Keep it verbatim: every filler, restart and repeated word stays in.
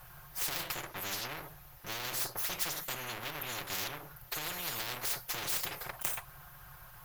Flight vision was featured in the video game Tony Hawk's Pro Skater.